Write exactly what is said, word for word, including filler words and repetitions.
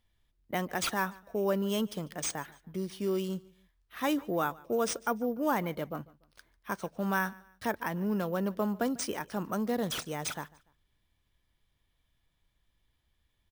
ɗan ƙasa ko wani yankin ƙasa, dukiyoyi, haihuwa ko wasu abubuwa na daban. Haka kuma kar a nuna wani bambanci akan ɓangaren siyasa.